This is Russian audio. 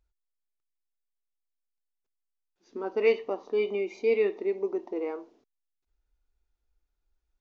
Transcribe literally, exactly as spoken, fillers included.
смотреть последнюю серию три богатыря